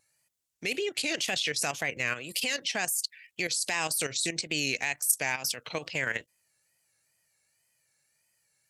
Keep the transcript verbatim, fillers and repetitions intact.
maybe you can't trust yourself right now. You can't trust your spouse or soon-to-be ex-spouse or co-parent.